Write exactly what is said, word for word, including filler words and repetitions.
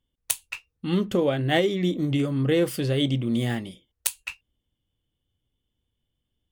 Mto wa Naili ndio mrefu zaidi duniani.